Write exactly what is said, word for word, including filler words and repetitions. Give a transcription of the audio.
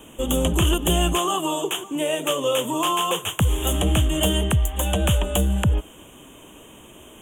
Кружит мне голову, мне голову.